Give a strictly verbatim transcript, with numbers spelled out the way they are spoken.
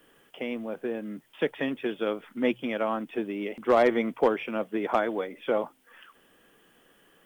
came within six inches of making it onto the driving portion of the highway. So